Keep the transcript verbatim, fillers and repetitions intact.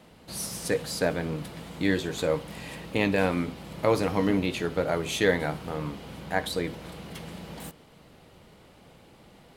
six, seven years or so. And um, I wasn't a homeroom teacher, but I was sharing a, um, actually